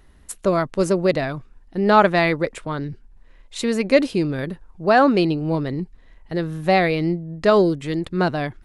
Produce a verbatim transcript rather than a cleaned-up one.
Thorpe was a widow, and not a very rich one. She was a good-humoured, well-meaning woman, and a very indulgent mother.